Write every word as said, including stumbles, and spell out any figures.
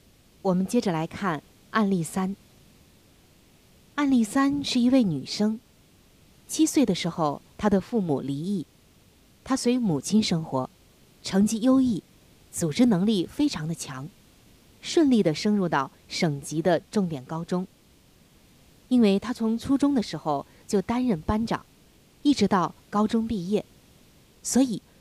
我们接着来看案例三。案例三是一位女生，七岁的时候，她的父母离异，她随母亲生活，成绩优异，组织能力非常的强，顺利地升入到省级的重点高中。因为她从初中的时候就担任班长，一直到高中毕业，所以